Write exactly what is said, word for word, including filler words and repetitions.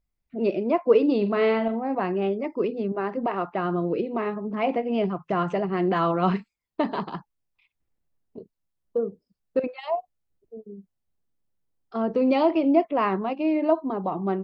Nghe nhắc quỷ nhì ma luôn á bà, nghe nhắc quỷ nhì ma, thứ ba học trò mà quỷ ma không thấy, tất nhiên học trò sẽ là hàng đầu rồi. tôi, tôi nhớ. Ờ, tôi nhớ cái nhất là mấy cái lúc mà bọn mình